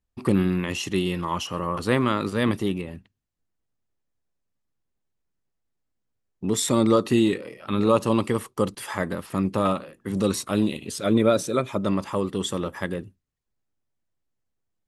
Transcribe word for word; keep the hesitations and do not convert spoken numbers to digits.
ممكن عشرين عشرة زي ما زي ما تيجي يعني. بص انا دلوقتي انا دلوقتي وانا كده فكرت في حاجة، فانت افضل اسألني اسألني بقى اسئلة لحد ما تحاول توصل للحاجة دي.